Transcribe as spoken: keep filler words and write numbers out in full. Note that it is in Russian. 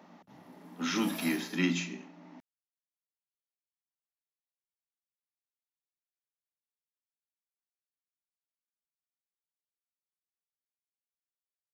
Жуткие встречи.